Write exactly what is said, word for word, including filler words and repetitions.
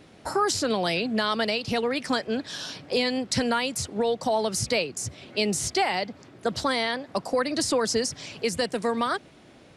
personally nominate Hillary Clinton in tonight's roll call of states. Instead, the plan, according to sources, is that the Vermont